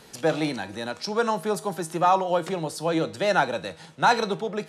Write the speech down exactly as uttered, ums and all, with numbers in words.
Berlina, gdje je na čuvenom filmskom festivalu ovaj film osvojio dve nagrade. Nagradu publike